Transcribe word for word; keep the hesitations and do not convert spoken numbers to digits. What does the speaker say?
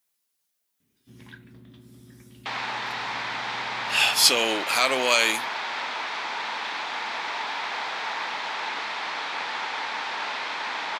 So how do I...